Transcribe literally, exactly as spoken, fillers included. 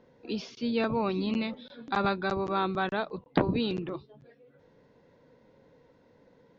isi ya bonyine. abagabo bambara utubindo